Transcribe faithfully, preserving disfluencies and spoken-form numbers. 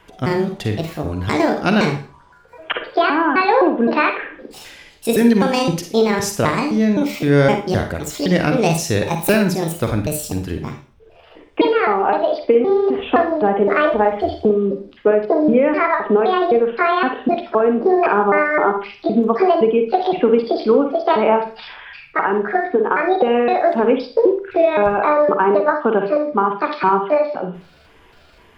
am Telefon. Hallo, Anna. Ja, hallo, guten Tag. Sie sind im Moment in Australien für ja, ganz viele Anlässe. Erzählen Sie uns doch ein bisschen drüber. Genau, also ich bin schon seit dem einunddreißigsten zwölften hier auf Neugier gefeiert mit Freunden, aber ab diesem Wochenende geht es nicht so richtig los. Ich werde erst bei einem Kurs in Amsterdam unterrichten für ähm, eine Woche das Masterclass, also